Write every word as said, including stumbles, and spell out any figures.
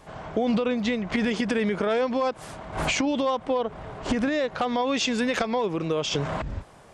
Ундырынжин пиде хитрый микрорайон болады. Шуды апор. Хитрый канмавы шинзене канмавы вырынды башын.